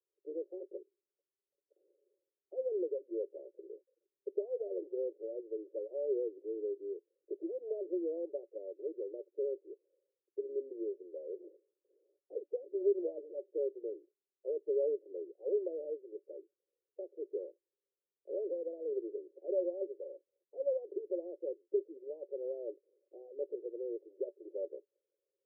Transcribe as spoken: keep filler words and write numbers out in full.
Did it happen? I wanted to get your thoughts on this. It's all well and good for everybody to say, oh, yeah, it's a great idea. But you wouldn't want it in your own backyard, would you? Next door to you. Putting in the years in there, isn't it? I certainly wouldn't want it next door to me. Or up the road to me. Or in my housing estate. That's for sure. I don't care what anybody thinks. I don't want it there. I don't want people after dickies walking around uh, looking for the nearest injection center.